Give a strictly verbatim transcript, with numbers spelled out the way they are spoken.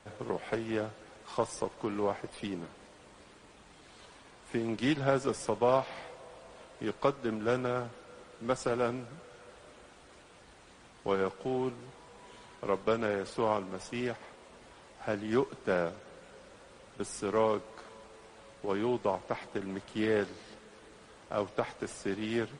روحية خاصة بكل واحد فينا. في إنجيل هذا الصباح يقدم لنا مثلا ويقول ربنا يسوع المسيح: هل يؤتى بالسراج ويوضع تحت المكيال أو تحت السرير